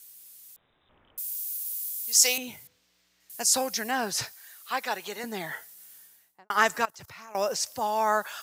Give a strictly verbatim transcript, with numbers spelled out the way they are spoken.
You see, that soldier knows, I got to get in there. And I've got to paddle as far